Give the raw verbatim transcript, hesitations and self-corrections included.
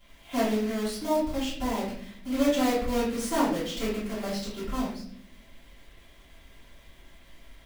Having her small plush bag, in which I had poured the salvage taken from my sticky palms.